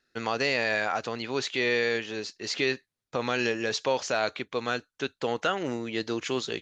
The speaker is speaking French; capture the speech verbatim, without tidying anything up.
Je me demandais, euh, à ton niveau, est-ce que je- est-ce que pas mal le le sport, ça occupe pas mal tout ton temps ou il y a d'autres choses euh,